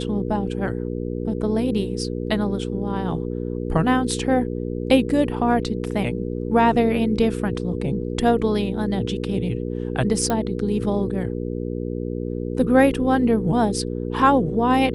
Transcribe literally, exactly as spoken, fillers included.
little about her, but the ladies, in a little while, pronounced her a good-hearted thing, rather indifferent-looking, totally uneducated, and decidedly vulgar. The great wonder was how Wyatt